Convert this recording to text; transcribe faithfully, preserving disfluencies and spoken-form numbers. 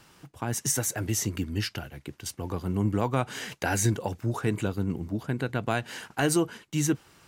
Preis ist das ein bisschen gemischter. Da gibt es Bloggerinnen und Blogger, da sind auch Buchhändlerinnen und Buchhändler dabei. Also diese